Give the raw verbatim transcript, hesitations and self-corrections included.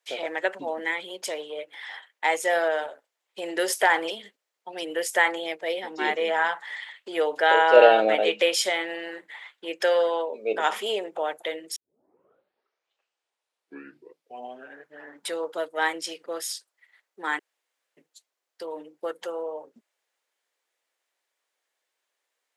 है, मतलब होना ही चाहिए। एज अ हिंदुस्तानी, हम हिंदुस्तानी है भाई, हमारे यहाँ योगा मेडिटेशन ये तो काफी इम्पोर्टेंट, और जो भगवान जी को मान तो उनको तो